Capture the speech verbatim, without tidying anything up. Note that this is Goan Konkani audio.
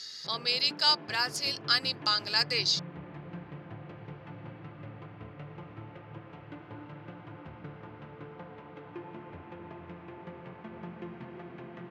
अमेरिका, ब्राझील आनी बांगलादेश.